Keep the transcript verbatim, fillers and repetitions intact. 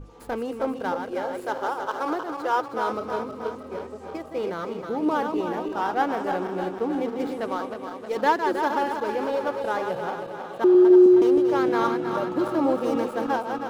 समीपं प्राप्य सः अहमद चाप् नामकं तस्य सेनां भूमार्गेण कारानगरं गन्तुं निर्दिष्टवान्। यदा तु सः स्वयमेव प्रायः सैनिकानां लघुसमूहेन सह